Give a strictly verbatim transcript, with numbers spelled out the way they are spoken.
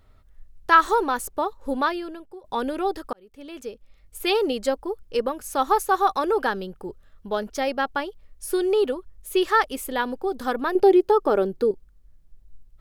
Tahmasp, ହୁମାୟୁନଙ୍କୁ ଅନୁରୋଧ କରିଥିଲେ ଯେ, ସେ ନିଜକୁ ଏବଂ ଶହ ଶହ ଅନୁଗାମୀଙ୍କୁ ବଞ୍ଚାଇବା ପାଇଁ ସୁନ୍ନିରୁ ଶିହା ଇସଲାମକୁ ଧର୍ମାନ୍ତରିତ କରନ୍ତୁ ।